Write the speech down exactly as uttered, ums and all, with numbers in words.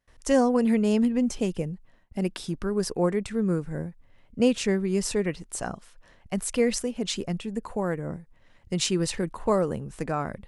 Still, when her name had been taken, and a keeper was ordered to remove her, nature reasserted itself, and scarcely had she entered the corridor than she was heard quarrelling with the guard.